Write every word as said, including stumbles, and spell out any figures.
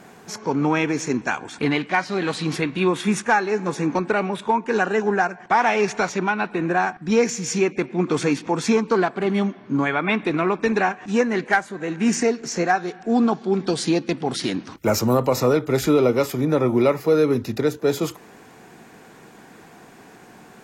con nueve centavos. En el caso de los incentivos fiscales, nos encontramos con que la regular para esta semana tendrá diecisiete punto seis por ciento, la premium nuevamente no lo tendrá, y en el caso del diésel será de uno punto siete por ciento. La semana pasada el precio de la gasolina regular fue de veintitrés pesos